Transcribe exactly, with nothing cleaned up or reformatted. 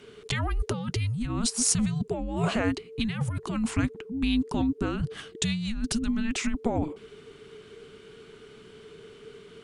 During thirteen years, the civil power had, in every conflict, been compelled to yield to the military power.